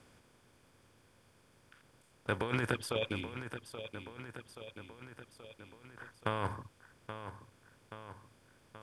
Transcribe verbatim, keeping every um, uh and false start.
طب قول لي طب سؤال طب قول لي طب سؤال طب قول لي طب سؤال طب قول لي طب سؤال طب قول لي طب سؤال اه اه اه